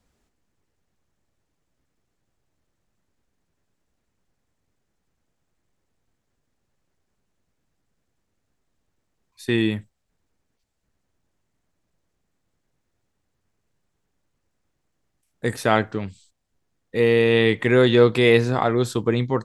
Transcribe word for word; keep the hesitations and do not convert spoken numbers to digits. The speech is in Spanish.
Sí, exacto. Eh, creo yo que eso es algo súper importante.